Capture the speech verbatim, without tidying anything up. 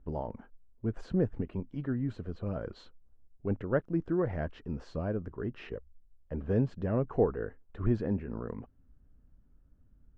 long, with Smith making eager use of his eyes, went directly through a hatch in the side of the great ship, and thence down a corridor to his engine room.